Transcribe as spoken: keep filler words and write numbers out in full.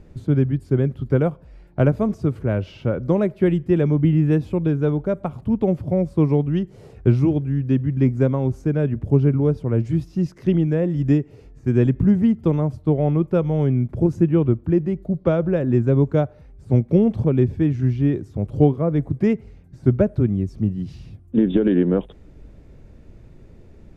Ce début de semaine tout à l'heure, à la fin de ce flash. Dans l'actualité, la mobilisation des avocats partout en France aujourd'hui, jour du début de l'examen au Sénat du projet de loi sur la justice criminelle. L'idée, c'est d'aller plus vite en instaurant notamment une procédure de plaider coupable. Les avocats sont contre, les faits jugés sont trop graves. Écoutez ce bâtonnier ce midi. Les viols et les meurtres